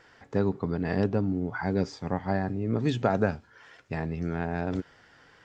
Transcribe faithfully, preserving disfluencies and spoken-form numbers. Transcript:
محتاجه كبني آدم، وحاجة الصراحة يعني ما فيش بعدها. يعني ما